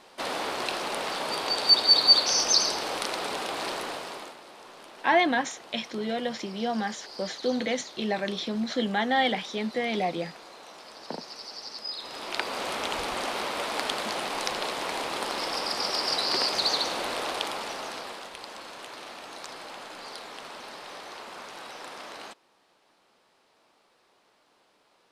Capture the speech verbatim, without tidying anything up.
Además, estudió los idiomas, costumbres y la religión musulmana de la gente del área.